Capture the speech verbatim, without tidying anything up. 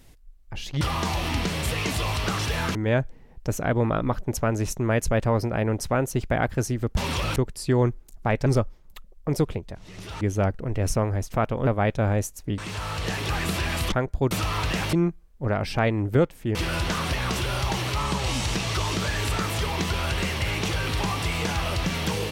erschienen. Mehr. Das Album am achtundzwanzigsten Mai zweitausendeinundzwanzig bei Aggressive Produktion. Weiter. So. Und so klingt er. Wie gesagt. Und der Song heißt Vater und weiter heißt es wie Punkproduktion oder erscheinen wird viel.